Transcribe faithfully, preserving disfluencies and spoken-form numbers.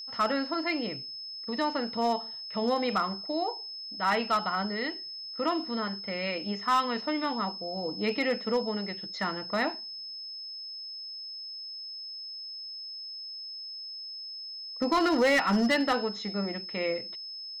다른 선생님, 교장 선생님 더 경험이 많고 나이가 많은 그런 분한테 이 사항을 설명하고 얘기를 들어보는 게 좋지 않을까요? 그거는 왜 안 된다고 지금 이렇게